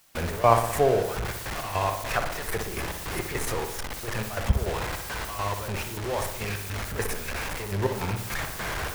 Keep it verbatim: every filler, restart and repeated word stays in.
And there are four uh, captivity epistles written by Paul uh, when he was in prison in Rome.